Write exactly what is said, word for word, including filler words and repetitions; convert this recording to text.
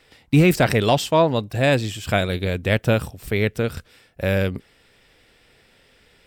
Die heeft daar geen last van, want hè, ze is waarschijnlijk uh, dertig of veertig. Um,